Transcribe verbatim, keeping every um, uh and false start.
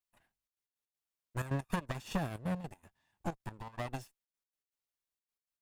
Men själva kärnan i det uppenbarades